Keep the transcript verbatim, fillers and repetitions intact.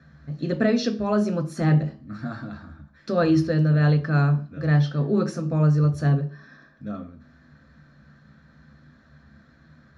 I da previše polazim od sebe. To je isto jedna velika da. greška. Uvek sam polazila od sebe. Da.